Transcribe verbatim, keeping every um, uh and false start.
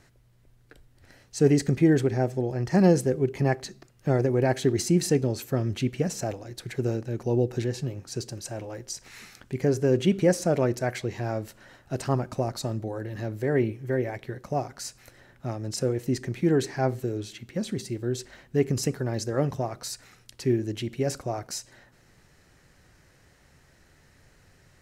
So these computers would have little antennas that would connect, or that would actually receive signals from G P S satellites, which are the, the Global Positioning System satellites. Because the G P S satellites actually have atomic clocks on board and have very, very accurate clocks. Um, and so if these computers have those G P S receivers, they can synchronize their own clocks to the G P S clocks.